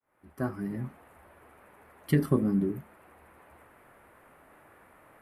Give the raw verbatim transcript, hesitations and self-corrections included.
Rue Tarayre, quatre-vingt-deux